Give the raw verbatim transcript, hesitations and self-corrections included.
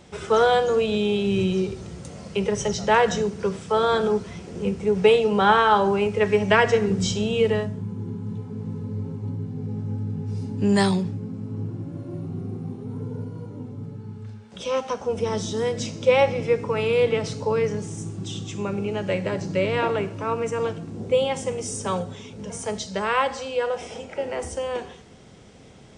profano e entre a santidade e o profano, entre o bem e o mal, entre a verdade e a mentira. Não. Quer estar com o viajante, quer viver com ele as coisas de uma menina da idade dela e tal, mas ela tem essa missão da santidade e ela fica nessa